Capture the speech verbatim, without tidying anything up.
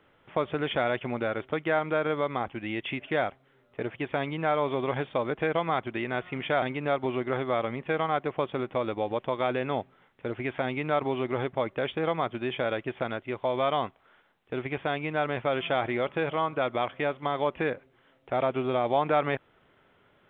فاصله شهرک مدرس تا گرم دره و محدوده چیتگر. ترافیک سنگین در آزادراه ساوه تهران، محدوده نسیم شهر. سنگین در بزرگراه ورامین تهران، حد فاصله طالب آباد تا قلعه نو. ترافیک سنگین در بزرگراه پاکدشت تهران، محدوده شهرک صنعتی خاوران. ترافیک سنگین در محور شهریار تهران در برخی از مقاطع. تردد روان در محور